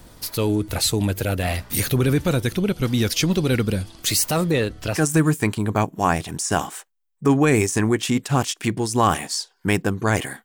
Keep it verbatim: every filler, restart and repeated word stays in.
s tou trasou metra D. Jak to bude vypadat? Jak to bude probíhat? K čemu to bude dobré? Při stavbě trasy. Because they were thinking about Wyatt himself. The ways in which he touched people's lives made them brighter.